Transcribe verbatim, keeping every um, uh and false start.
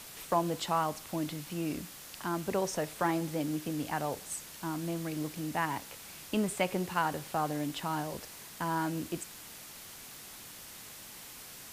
from the child's point of view, um, but also framed then within the adult's um, memory looking back. In the second part of Father and Child, um, it's